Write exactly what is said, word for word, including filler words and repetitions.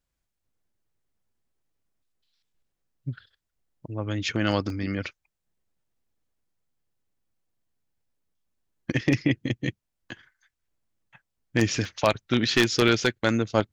Valla ben hiç oynamadım, bilmiyorum. Neyse, farklı bir şey soruyorsak ben de farklı